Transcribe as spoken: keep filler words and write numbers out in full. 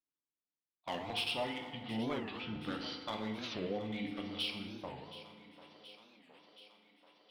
Arhosai i glywed rhywbeth ar ein ffôn ni yn y swyddfa.